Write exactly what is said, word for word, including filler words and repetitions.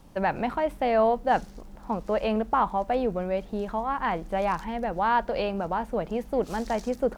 จะแบบไม่ค่อยเซลฟ์แบบของตัวเองหรือเปล่าเขาไปอยู่บนเวทีเขาก็อาจจะอยากให้แบบว่าตัวเองแบบว่าสวยที่สุดมั่นใจที่สุด